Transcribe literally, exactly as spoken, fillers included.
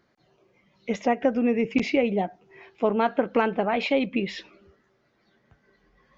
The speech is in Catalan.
Es tracta d'un edifici aïllat, format per planta baixa i pis.